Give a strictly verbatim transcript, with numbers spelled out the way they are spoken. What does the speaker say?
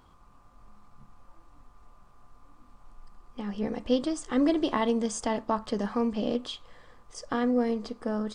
Now here are my pages. I'm going to be adding this static block to the home page. So I'm going to go to